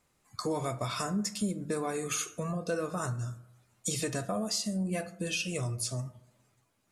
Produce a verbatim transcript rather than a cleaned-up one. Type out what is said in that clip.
"Głowa bachantki była już umodelowana i wydawała się jakby żyjącą."